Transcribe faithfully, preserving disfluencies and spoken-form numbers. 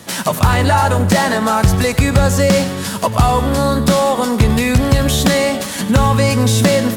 Auf Einladung Dänemarks Blick über See, ob Augen und Ohren genügen im Schnee. Norwegen, Schweden,